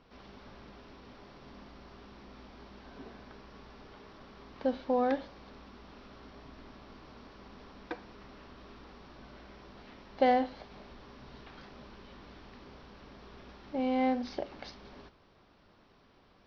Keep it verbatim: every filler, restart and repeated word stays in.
the fourth, fifth, and sixth.